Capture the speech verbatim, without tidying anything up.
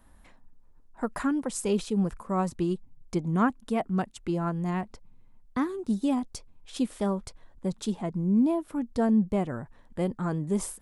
Her conversation with Crosby did not get much beyond that, and yet she felt that she had never done better than on this